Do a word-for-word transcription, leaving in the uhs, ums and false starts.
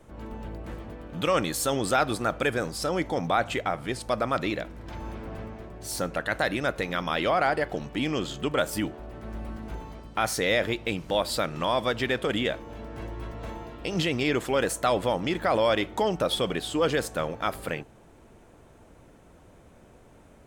Drones são usados na prevenção e combate à vespa da madeira. Santa Catarina tem a maior área com pinos do Brasil. A C R empossa nova diretoria. Engenheiro florestal Valmir Calori conta sobre sua gestão à frente.